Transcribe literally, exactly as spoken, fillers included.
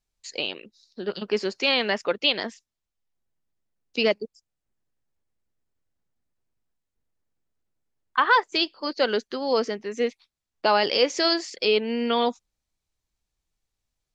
em, lo, lo que sostienen las cortinas. Fíjate. Ajá, sí, justo los tubos. Entonces, cabal, esos eh, no.